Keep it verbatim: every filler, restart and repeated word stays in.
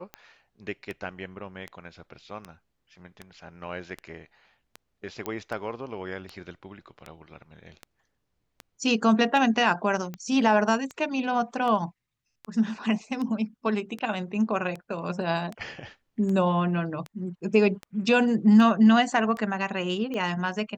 de que también bromee con esa persona. ¿Sí me entiendes? O sea, no es de que ese güey está gordo, lo voy a elegir del público para burlarme de él. Sí, completamente de acuerdo. Sí, la verdad es que a mí lo otro, pues me parece muy políticamente incorrecto. O sea, no, no, no. Digo, yo n- no, no es algo que me haga reír y además de que